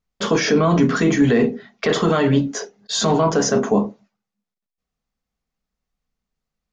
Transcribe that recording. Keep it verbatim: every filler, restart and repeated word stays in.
quatre chemin du Pré du Lay, quatre-vingt-huit, cent vingt à Sapois